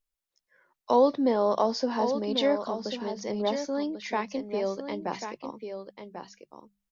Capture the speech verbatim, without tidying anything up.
Old Mill also has major accomplishments in wrestling, track and field, and basketball.